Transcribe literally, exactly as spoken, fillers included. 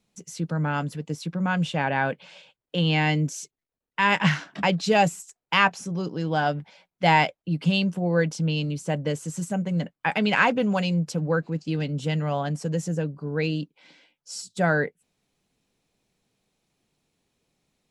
Supermoms with the Supermom shout out. And I, I just absolutely love that you came forward to me and you said this. This is something that, I mean, I've been wanting to work with you in general. And so this is a great start